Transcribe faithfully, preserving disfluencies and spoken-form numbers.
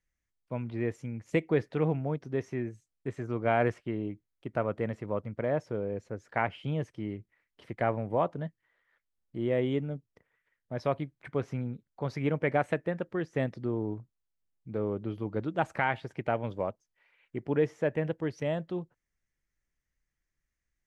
vamos dizer assim, sequestrou muito desses, desses lugares que que estava tendo esse voto impresso, essas caixinhas que, que ficavam voto, né? E aí, no, mas só que, tipo assim, conseguiram pegar setenta por cento do, do, dos lugares, das caixas que estavam os votos. E por esses setenta por cento